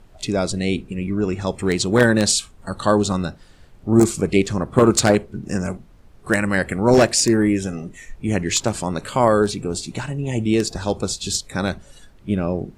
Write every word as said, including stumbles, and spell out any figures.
two thousand eight, you know, you really helped raise awareness. Our car was on the roof of a Daytona prototype in the Grand American Rolex series, and you had your stuff on the cars. He goes, "You got any ideas to help us just kind of, you know,